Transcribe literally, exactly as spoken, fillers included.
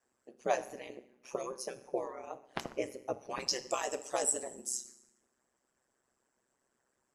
The president, pro tempore, is appointed by the president.